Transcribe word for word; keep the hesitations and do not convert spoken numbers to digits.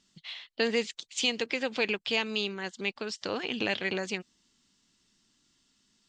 Entonces, qu- siento que eso fue lo que a mí más me costó en la relación.